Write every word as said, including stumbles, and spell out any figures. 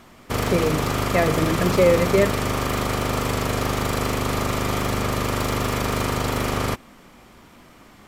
que, que a veces no es tan chévere, ¿cierto?